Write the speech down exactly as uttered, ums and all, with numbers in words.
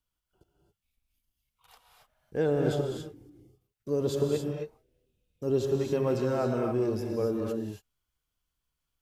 Io non riesco, non riesco, mi- non riesco mica a immaginarmelo bene, sti paradiso.